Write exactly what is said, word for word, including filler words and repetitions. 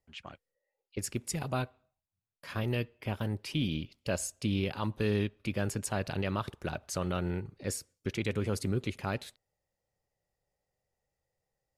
manchmal. Jetzt gibt es ja aber keine Garantie, dass die Ampel die ganze Zeit an der Macht bleibt, sondern es besteht ja durchaus die Möglichkeit,